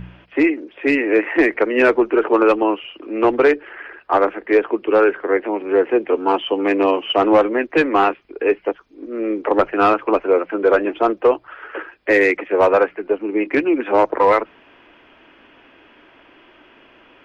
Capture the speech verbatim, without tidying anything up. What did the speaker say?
Sí, sí, eh, Camiño da Cultura es como le damos nombre a las actividades culturales que realizamos desde el centro, más o menos anualmente, más estas mm, relacionadas con la celebración del Año Santo, eh, que se va a dar este dos mil veintiuno y que se va a aprobar